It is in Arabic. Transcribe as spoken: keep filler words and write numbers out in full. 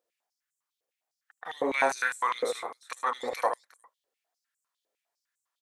والله زي الفل يا صاحبي، اتفقنا.